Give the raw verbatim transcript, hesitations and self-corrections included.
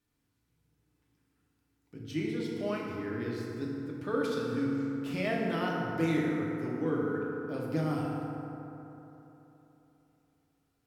But Jesus' point here is that the person who cannot bear the Word of God.